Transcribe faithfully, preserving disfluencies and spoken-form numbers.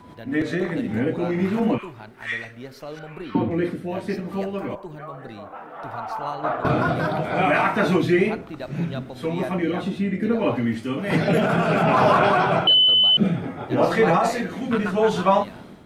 Dan nee, zeker niet. Dat kom je niet zomaar. Tuhan adalah Dia selalu memberi. Oleh de voorzitter bijvoorbeeld wel. Tuhan memberi, Tuhan selalu memberi. Bij Acta Zozee, sommige van die rassies hier die kunnen wel gewist hoor. Nee. Yang terbaik. Je had geen hartstikke goed met die Grootse wand.